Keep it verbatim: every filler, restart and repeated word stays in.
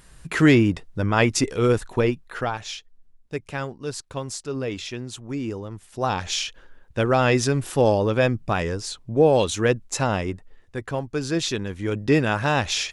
Creed, the mighty earthquake crash, the countless constellations wheel and flash, the rise and fall of empires, war's red tide, the composition of your dinner hash.